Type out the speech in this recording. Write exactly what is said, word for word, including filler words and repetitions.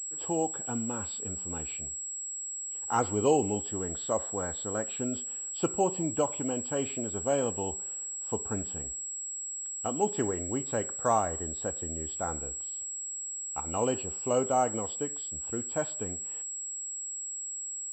Torque and mass information. As with all Multiwing software selections, supporting documentation is available for printing. At Multiwing, we take pride in setting new standards. Our knowledge of flow diagnostics and through testing